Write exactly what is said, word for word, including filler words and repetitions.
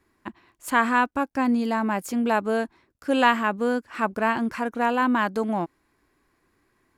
साहा पाक्कानि लामाथिंब्लाबो खोलाहाबो हाबग्रा ओंखारग्रा लामा दङ।